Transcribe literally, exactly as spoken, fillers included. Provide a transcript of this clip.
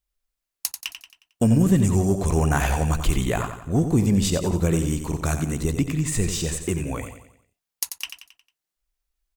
Umuthi ni gugukorwo na heho makiria guku ithimi cia urugari igikuruka nginyagia degree Celsius imwe.